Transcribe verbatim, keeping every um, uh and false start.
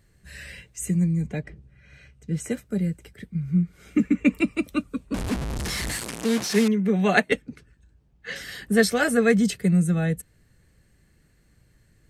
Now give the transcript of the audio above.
Все на меня так. Тебе все в порядке? Угу. Лучше не бывает. Зашла за водичкой, называется.